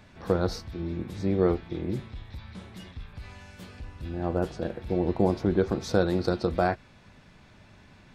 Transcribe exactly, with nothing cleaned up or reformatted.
press the zero key. And now that's it. We're going through different settings. That's a back